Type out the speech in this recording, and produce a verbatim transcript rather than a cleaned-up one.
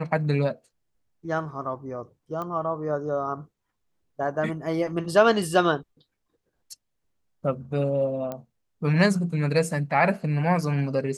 لحد دلوقتي. يا نهار ابيض، يا نهار ابيض يا عم. ده ده من ايام، من زمن الزمن. طب آه، بمناسبة المدرسة، أنت عارف إن معظم